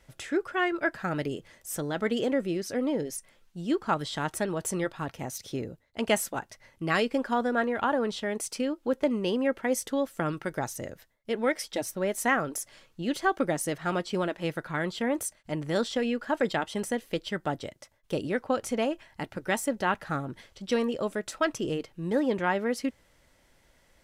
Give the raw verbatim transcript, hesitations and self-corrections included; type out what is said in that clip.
True crime or comedy, celebrity interviews or news. You call the shots on what's in your podcast queue. And guess what? Now you can call them on your auto insurance too with the Name Your Price tool from Progressive. It works just the way it sounds. You tell Progressive how much you want to pay for car insurance, and they'll show you coverage options that fit your budget. Get your quote today at progressive dot com to join the over twenty-eight million drivers who...